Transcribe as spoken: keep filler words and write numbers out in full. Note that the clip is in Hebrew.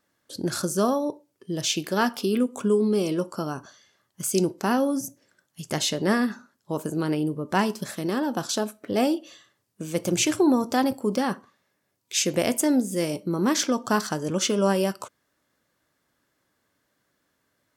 נחזור לשגרה כאילו כלום לא קרה. עשינו פאוז, הייתה שנה, רוב הזמן היינו בבית וכן הלאה, ועכשיו פליי, ותמשיכו מאותה נקודה. כשבעצם זה ממש לא ככה, זה לא שלא היה כלום.